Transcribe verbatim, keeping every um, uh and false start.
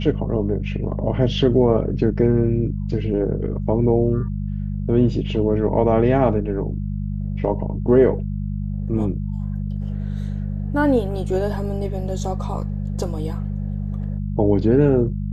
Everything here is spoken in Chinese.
炙烤肉没有吃过，我还吃过就跟就是房东他们一起吃过这种澳大利亚的这种烧烤 grill。嗯，那你你觉得他们那边的烧烤怎么样？哦，我觉得